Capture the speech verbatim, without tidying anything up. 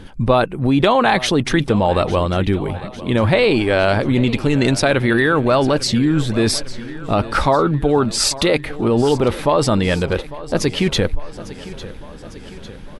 But we don't actually treat them all that well now, do we? You know, hey, uh, you need to clean the inside of your ear? Well, let's use this uh, cardboard stick with a little bit of fuzz on the end of it. That's a Q-tip.